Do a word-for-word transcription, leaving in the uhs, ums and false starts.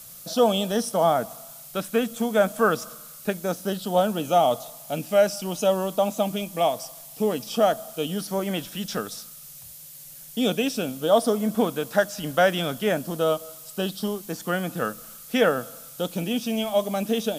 Shown in this slide, the stage two can first take the stage one result and pass through several downsampling blocks to extract the useful image features. In addition, we also input the text embedding again to the stage two discriminator. Here, the conditioning augmentation